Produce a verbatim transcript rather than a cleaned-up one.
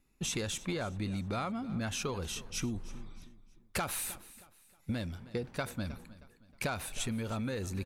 שישפיע בליבם מהשורש, שהוא כף מם, כן? כף מם. כף שמרמז